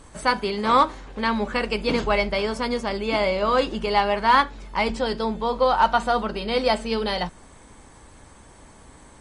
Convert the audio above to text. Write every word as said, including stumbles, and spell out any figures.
Versátil, ¿no? Una mujer que tiene cuarenta y dos años al día de hoy y que la verdad ha hecho de todo un poco, ha pasado por Tinelli, ha sido una de las